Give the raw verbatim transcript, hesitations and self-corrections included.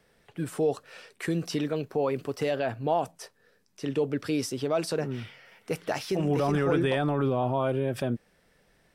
Du får kun tilgang på å importere mat til dobbelt pris, ikke vel? Så det, mm. dette er ikke... Og hvordan gjør du det når du da har fem